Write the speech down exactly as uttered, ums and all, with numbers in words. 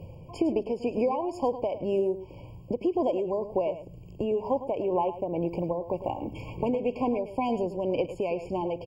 too, because you, you always hope that you, the people that you work with, you hope that you like them and you can work with them. When they become your friends is when it's the icing on the